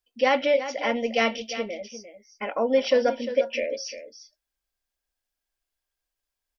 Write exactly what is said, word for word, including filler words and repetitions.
Gadgets and the Gadgetiness, and only shows up in pictures.